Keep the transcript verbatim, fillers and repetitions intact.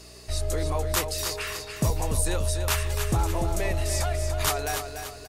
Three more bitches, four more zips, five more minutes. All I